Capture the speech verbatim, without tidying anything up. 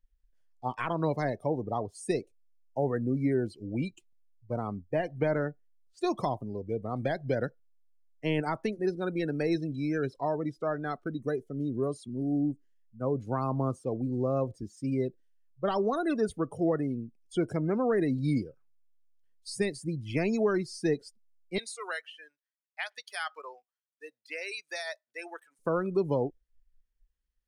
Uh, I don't know if I had COVID, but I was sick over New Year's week. But I'm back better. Still coughing a little bit, but I'm back better. And I think that it's going to be an amazing year. It's already starting out pretty great for me. Real smooth, no drama. So we love to see it. But I want to do this recording to commemorate a year since the January sixth insurrection at the Capitol, the day that they were conferring the vote.